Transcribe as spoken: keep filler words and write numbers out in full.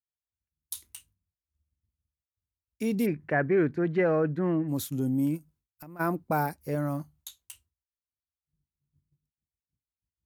Eid-el-Kabir tó jẹ́ ọdún Mùsùlùmí, a máa ń pa ẹran.